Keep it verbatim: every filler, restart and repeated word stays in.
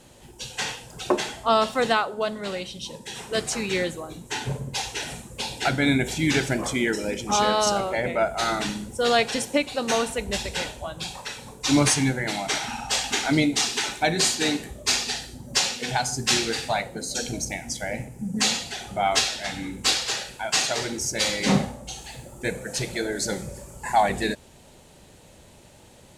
Uh, for that one relationship, the two years one. I've been in a few different two-year relationships, oh, okay? okay, but um. So like, just pick the most significant one. The most significant one. I mean, I just think it has to do with like the circumstance, right? Mm-hmm. About and I, so I wouldn't say the particulars of how I did it.